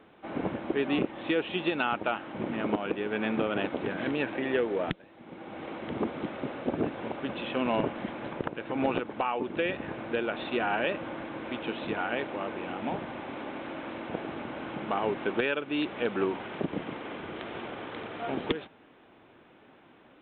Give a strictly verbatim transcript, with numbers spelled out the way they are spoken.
Vedi, si è ossigenata mia moglie venendo a Venezia e mia figlia è uguale. Qui ci sono le famose baute della SIAE, ufficio SIAE, qua abbiamo baute verdi e blu. Con questo